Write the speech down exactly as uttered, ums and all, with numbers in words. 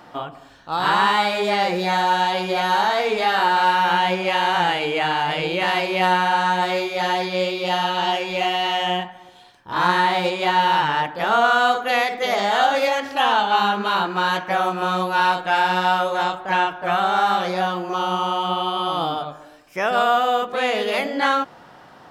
Ai ai ai ai ai ai ai ai ai ai ai ai ya to ke te ya sa ma ma to mo ga ka ga ta to yang mo so pe na